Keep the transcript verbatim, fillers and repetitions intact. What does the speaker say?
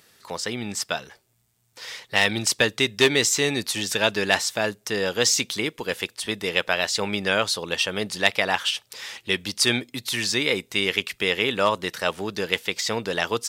Conseil municipal. La municipalité de Messine utilisera de l'asphalte recyclé pour effectuer des réparations mineures sur le chemin du lac à l'Arche. Le bitume utilisé a été récupéré lors des travaux de réfection de la route